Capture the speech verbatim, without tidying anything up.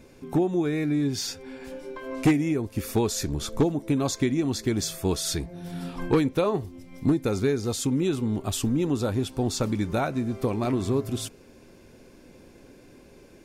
como eles queriam que fôssemos, como que nós queríamos que eles fossem. Ou então, muitas vezes, assumimos, assumimos a responsabilidade de tornar os outros